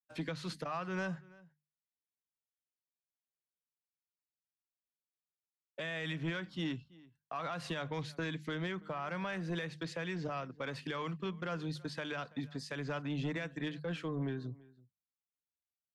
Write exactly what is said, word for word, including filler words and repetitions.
fica assustado, né? É, ele veio aqui. A- Assim, a consulta dele foi meio cara, mas ele é especializado. Parece que ele é o único do Brasil especiali- especializado em geriatria de cachorro mesmo.